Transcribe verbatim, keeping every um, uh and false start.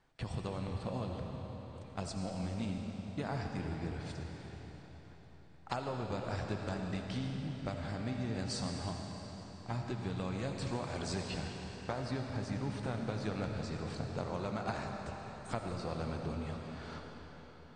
که خداوند متعال از مؤمنین یه عهدی رو گرفته، علاوه بر عهد بندگی بر همه انسان ها عهد ولایت رو عرضه کرد. بعضیا پذیرفتن، بعضیا نپذیرفتن در عالم عهد قبل از عالم دنیا.